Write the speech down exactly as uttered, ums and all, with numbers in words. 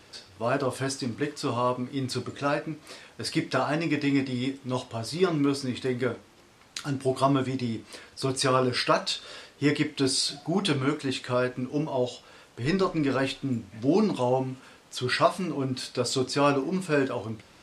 weiter fest im Blick zu haben, ihn zu begleiten. Es gibt da einige Dinge, die noch passieren müssen. Ich denke an Programme wie die Soziale Stadt. Hier gibt es gute Möglichkeiten, um auch behindertengerechten Wohnraum zu schaffen und das soziale Umfeld auch im